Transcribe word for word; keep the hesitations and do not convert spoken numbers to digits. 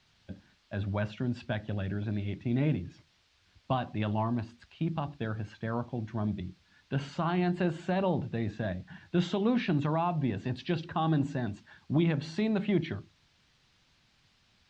as Western speculators in the eighteen eighties. But the alarmists keep up their hysterical drumbeat. The science is settled, they say. The solutions are obvious. It's just common sense. We have seen the future.